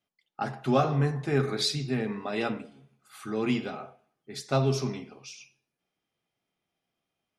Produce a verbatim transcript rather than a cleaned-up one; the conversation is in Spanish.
Actualmente reside en Miami, Florida, Estados Unidos.